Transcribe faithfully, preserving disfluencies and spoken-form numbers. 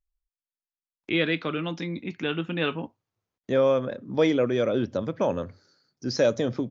Erik, har du någonting ytterligare du funderar på? Ja, vad gillar du att göra utanför planen? Du säger att det är en